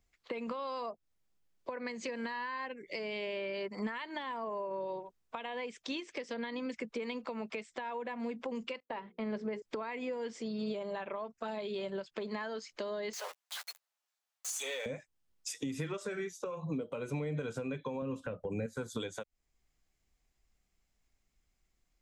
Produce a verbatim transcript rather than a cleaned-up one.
Tengo por mencionar eh, Nana o Paradise Kiss, que son animes que tienen como que esta aura muy punketa en los vestuarios y en la ropa y en los peinados y todo eso. Sí, ¿eh? Y sí los he visto. Me parece muy interesante cómo a los japoneses les